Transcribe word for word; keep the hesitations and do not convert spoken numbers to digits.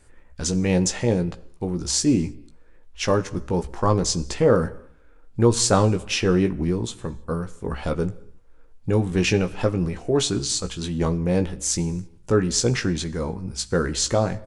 As a man's hand over the sea, charged with both promise and terror, no sound of chariot wheels from earth or heaven, no vision of heavenly horses such as a young man had seen thirty centuries ago in this very sky.